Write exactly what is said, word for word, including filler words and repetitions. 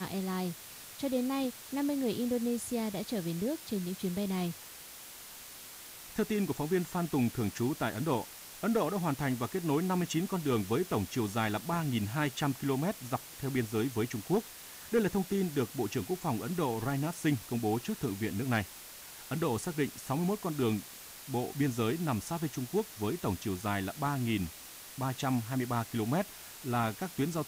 Airlines. Cho đến nay, năm mươi người Indonesia đã trở về nước trên những chuyến bay này. Theo tin của phóng viên Phan Tùng thường trú tại Ấn Độ, Ấn Độ đã hoàn thành và kết nối năm mươi chín con đường với tổng chiều dài là ba nghìn hai trăm ki lô mét dọc theo biên giới với Trung Quốc. Đây là thông tin được Bộ trưởng Quốc phòng Ấn Độ Rajnath Singh công bố trước Thượng viện nước này. Ấn Độ xác định sáu mươi mốt con đường bộ biên giới nằm sát với Trung Quốc với tổng chiều dài là ba nghìn ba trăm hai mươi ba ki lô mét là các tuyến giao